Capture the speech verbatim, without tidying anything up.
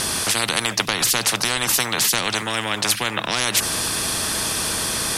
I've had any debate settled. The only thing that settled in my mind is when I actually